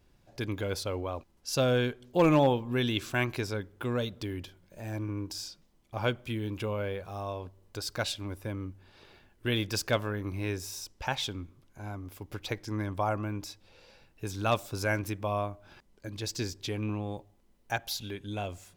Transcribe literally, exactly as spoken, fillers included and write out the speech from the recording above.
didn't go so well. So all in all, really, Frank is a great dude, and I hope you enjoy our discussion with him, really discovering his passion um, for protecting the environment, his love for Zanzibar, and just his general absolute love